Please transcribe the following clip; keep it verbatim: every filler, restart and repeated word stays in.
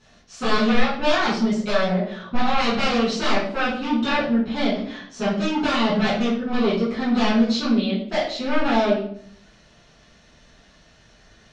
Say your prayers, Miss Eyre, when you are by yourself, for if you don't repent, something bad might be permitted to come down the chimney and fetch you away."